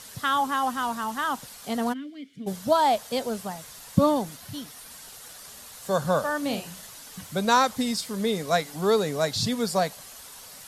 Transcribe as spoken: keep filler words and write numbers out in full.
how, how, how, how, how. And then when I went to what, it was like, boom, peace. For her. For me. But not peace for me. Like, really, like, she was like,